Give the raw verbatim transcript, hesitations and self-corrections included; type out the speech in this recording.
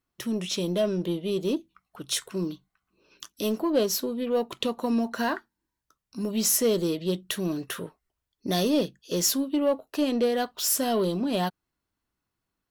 tundu kyenda mu bibiri ku kikumi. Enkuba esuubirwa okutokomoka mu biseera eby'ettuntu naye esuubirwa okukendeera ku ssaawa emu eya